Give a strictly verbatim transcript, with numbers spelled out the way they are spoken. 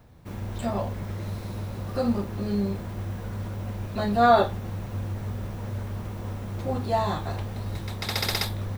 ก็ก็มันมันก็พูดยากอะ